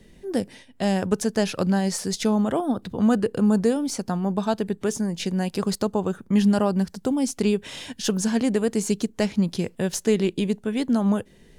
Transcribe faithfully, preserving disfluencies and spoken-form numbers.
Бо це теж одна із з чого ми робимо. Тобто ми, ми дивимося, там, ми багато підписані чи на якихось топових міжнародних тату-майстрів, щоб взагалі дивитися, які техніки в стилі. І відповідно ми